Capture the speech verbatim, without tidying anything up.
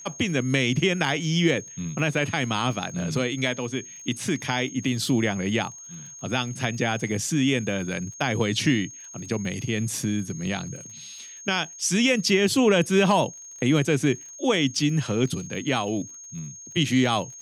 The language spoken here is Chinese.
病人每天来医院，嗯、那实在太麻烦了，嗯、所以应该都是一次开一定数量的药，嗯、让参加这个试验的人带回去，你就每天吃怎么样的。那实验结束了之后，因为这是未经核准的药物，嗯、必须要